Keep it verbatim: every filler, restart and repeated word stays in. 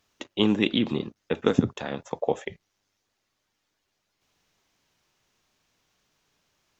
In the evening, a perfect time for coffee.